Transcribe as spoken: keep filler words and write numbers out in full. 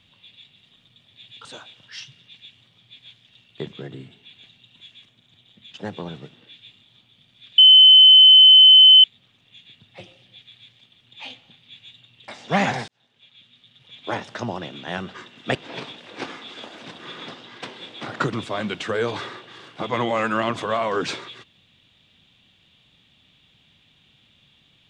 Cosa? Shh. Get ready. Snap out of it. Hey. Hey. Rath. Rath, come on in, man. Make... I couldn't find the trail. I've been wandering around for hours.